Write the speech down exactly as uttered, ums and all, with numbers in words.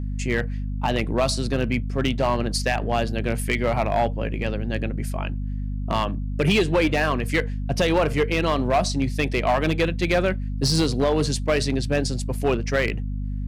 year. I think Russ is going to be pretty dominant stat-wise, and they're going to figure out how to all play together, and they're going to be fine. Um, but he is way down. If you're, I'll tell you what, if you're in on Russ and you think they are going to get it together, this is as low as his pricing has been since before the trade.